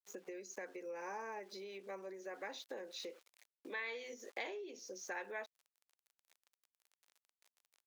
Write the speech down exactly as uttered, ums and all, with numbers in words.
Deus sabe lá, de valorizar bastante. Mas é isso, sabe? Eu acho